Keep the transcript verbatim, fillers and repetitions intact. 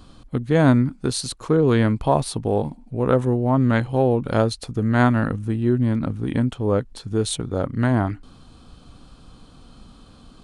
Again, this is clearly impossible, whatever one may hold as to the manner of the union of the intellect to this or that man.